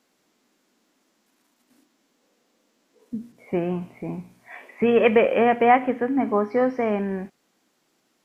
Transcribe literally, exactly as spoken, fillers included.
Sí, sí. Sí, eh, ve- eh, vea que esos negocios en,